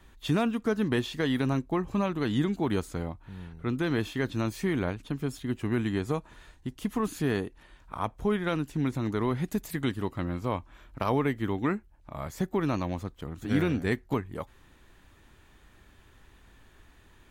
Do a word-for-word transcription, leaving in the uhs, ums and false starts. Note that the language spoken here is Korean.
지난주까지 메시가 칠십일 골, 호날두가 칠십 골이었어요. 음. 그런데 메시가 지난 수요일 날 챔피언스리그 조별리그에서 이 키프로스의 아포일이라는 팀을 상대로 해트트릭을 기록하면서 라울의 기록을 세 골이나 넘어섰죠. 그래서 네. 칠십사 골.